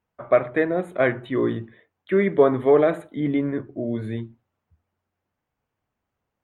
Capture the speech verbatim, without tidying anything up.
apartenas al tiuj, kiuj bonvolas ilin uzi.